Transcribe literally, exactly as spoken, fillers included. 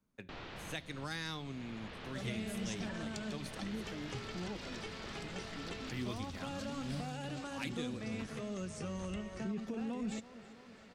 Second round, three games late. Those types. Are you looking down? I do.